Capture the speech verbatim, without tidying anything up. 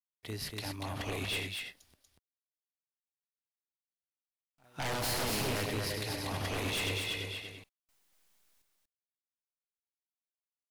is camouflage. I see that is camouflage.